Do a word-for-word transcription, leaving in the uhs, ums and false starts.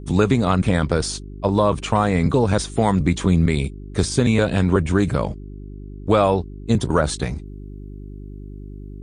Living on campus, a love triangle has formed between me, Ksenia and Rodrigo. Well, interesting.